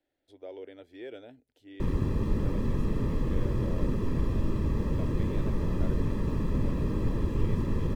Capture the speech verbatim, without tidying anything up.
O da Lorena Vieira, né? Que ela fez essa mulher da, da Penha, né? Que é um cara